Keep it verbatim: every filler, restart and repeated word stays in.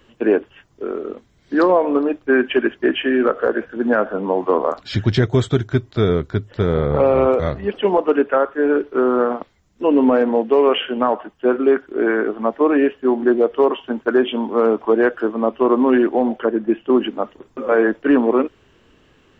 drept. Eu am numit cele specii la care se vânează în Moldova. Și cu ce costuri? Cât? cât uh, este o modalitate, uh, nu numai în Moldova și în alte țările. Vânătorul este obligator să înțelegem uh, corect că vânătorul nu e om care distruge natura. Dar, în primul rând,